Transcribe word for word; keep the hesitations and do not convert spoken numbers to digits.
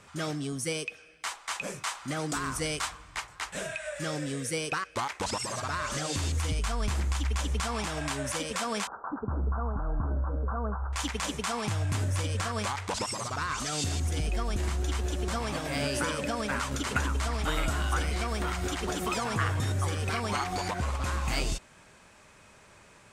No music. No music. No music. No music. Going. Keep it, keep it going. No music. Keep it going. Keep it, keep it going. No music. Going. No music. Going. Keep it, keep it going. No music. Going. Keep it, keep it going. No music. Going. Keep it, keep it going. No music. Going. Hey.